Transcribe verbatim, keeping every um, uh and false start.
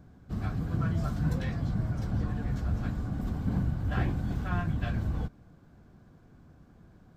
第二ターミナル